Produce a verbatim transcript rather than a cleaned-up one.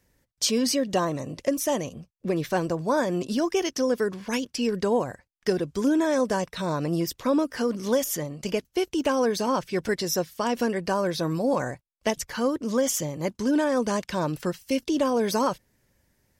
Choose your diamond and setting. When you find the one, you'll get it delivered right to your door. Go to Blue Nile dot com and use promo code LISTEN to get fifty dollars off your purchase of five hundred dollars or more. That's code LISTEN at Blue Nile dot com for fifty dollars off.